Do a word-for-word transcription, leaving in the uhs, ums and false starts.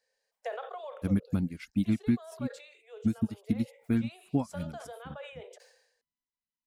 Damit man ihr Spiegelbild sieht, müssen sich die Lichtquellen vor einem befinden.